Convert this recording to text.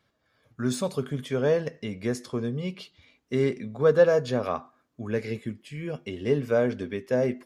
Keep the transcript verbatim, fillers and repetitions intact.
Le centre culturel et gastronomique est Guadalajara, où l'agriculture et l'élevage de bétail